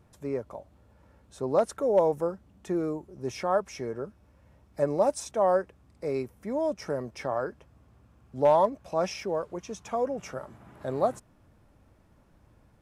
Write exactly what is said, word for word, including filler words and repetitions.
vehicle. So let's go over to the sharpshooter and let's start a fuel trim chart, long plus short, which is total trim. And let's